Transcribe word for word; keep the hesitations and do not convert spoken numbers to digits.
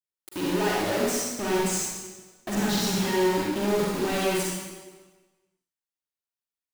you write books, write as much as you can in all different ways.